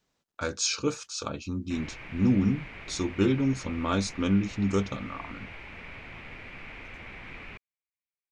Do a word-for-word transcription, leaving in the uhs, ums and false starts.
Als Schriftzeichen dient Nun zur Bildung von meist männlichen Götternamen.